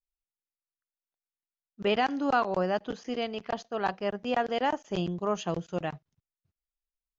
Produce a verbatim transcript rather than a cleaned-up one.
Beranduago hedatu ziren ikastolak Erdialdera zein Gros auzora.